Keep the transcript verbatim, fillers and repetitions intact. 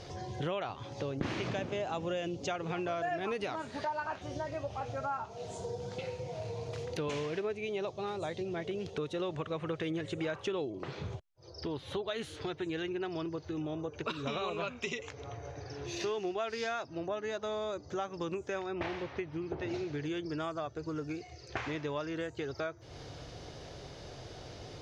रोड़ा तो पे आबुरेन चार भांडार मैनेजर तो अड़ी मज गे लाइटिंग माइटिंग तो चलो भोटका फोटो टे नेल चिबिया चलो तो सो गाइस हमें पे नेलेन कना मोमबत्ती मोमबत्ती को लगा मोमबत्ती तो मोबाइल रिया मोबाइल रिया तो प्लाग बनुते हमें मोमबत्ती जुल कते इन वीडियो बनादा आपे को लगी ने दिवाली रे चेलका